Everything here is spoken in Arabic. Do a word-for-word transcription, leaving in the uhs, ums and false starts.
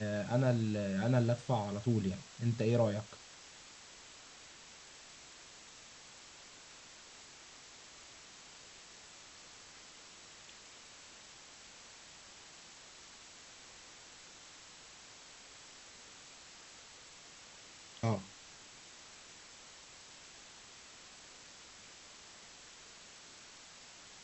انا اللي انا اللي ادفع على طول يعني. انت ايه رايك؟ اه